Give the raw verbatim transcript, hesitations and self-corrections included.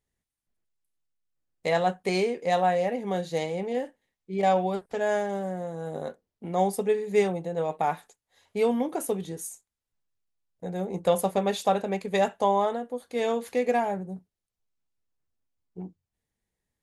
Ela te, ela era irmã gêmea e a outra não sobreviveu, entendeu? Ao parto. E eu nunca soube disso, entendeu? Então só foi uma história também que veio à tona porque eu fiquei grávida.